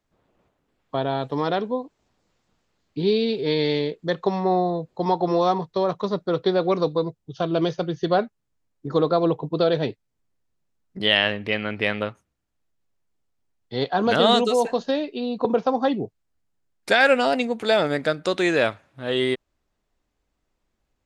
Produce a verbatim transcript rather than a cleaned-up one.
para tomar algo y eh, ver cómo, cómo acomodamos todas las cosas, pero estoy de acuerdo, podemos usar la mesa principal y colocamos los computadores ahí. Ya, entiendo, entiendo. Eh, ármate el No, grupo, entonces, José, y conversamos ahí, po. claro, no, ningún problema, me encantó tu idea. Ahí